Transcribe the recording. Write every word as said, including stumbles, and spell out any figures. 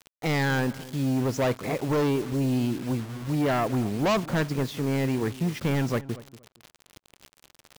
and he was like, hey, we we we we uh we love Cards Against Humanity. We're huge fans. Like, we,